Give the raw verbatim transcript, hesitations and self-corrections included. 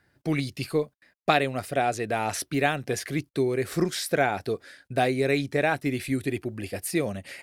Politico pare una frase da aspirante scrittore frustrato dai reiterati rifiuti di pubblicazione